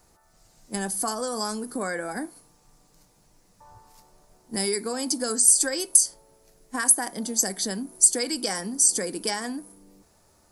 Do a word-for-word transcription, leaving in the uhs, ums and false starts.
You're going to follow along the corridor. Now you're going to go straight past that intersection, straight again, straight again,